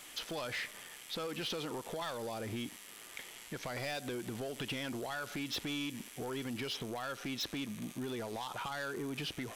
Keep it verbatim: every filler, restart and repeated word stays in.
It's flush, so it just doesn't require a lot of heat. If I had the, the voltage and wire feed speed, or even just the wire feed speed really a lot higher, it would just be